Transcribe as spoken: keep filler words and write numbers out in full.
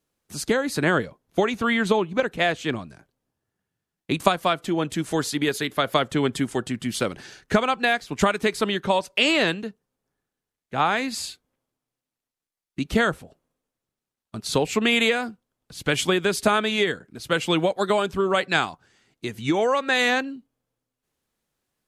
It's a scary scenario. forty-three years old, you better cash in on that. eight five five, two one two four, C B S, eight five five, two one two, four two two seven. Coming up next, we'll try to take some of your calls. And, guys, be careful. On social media, especially this time of year, and especially what we're going through right now, if you're a man